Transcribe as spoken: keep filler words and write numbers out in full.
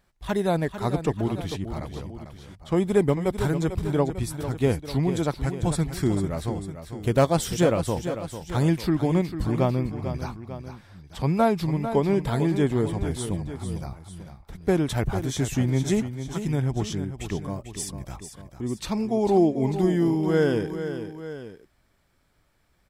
팔일안에 가급적 모두 드시기 바라고요. 저희들의 몇몇 다른 제품들하고 비슷하게 주문 제작 백 퍼센트라서 게다가 수제라서 당일 출고는 불가능합니다. 전날 주문권을 당일 제조해서 배송합니다. 택배를 잘 받으실 수 있는지 확인을 해보실 필요가 있습니다. 그리고 참고로 온두유의